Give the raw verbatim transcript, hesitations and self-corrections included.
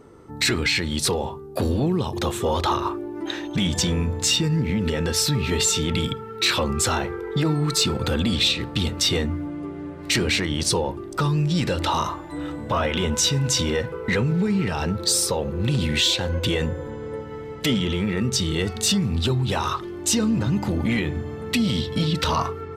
这是一座古老的佛塔，历经千余年的岁月洗礼，承载悠久的历史变迁。这是一座刚毅的塔，百炼千劫仍巍然耸立于山巅。地灵人杰静优雅，江南古韵第一塔。